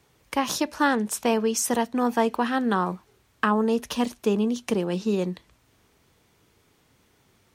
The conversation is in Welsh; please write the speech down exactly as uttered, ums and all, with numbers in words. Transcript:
Gall y plant ddewis yr adnoddau gwahanol, a wneud cerdyn unigryw eu hun.